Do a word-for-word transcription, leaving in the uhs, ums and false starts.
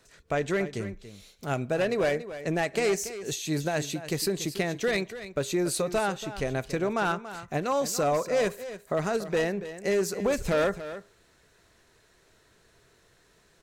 by drinking. Um, but anyway, in that case, she's not. She since she can't drink, but she is sotah, she can't have terumah. And also, if her husband is with her,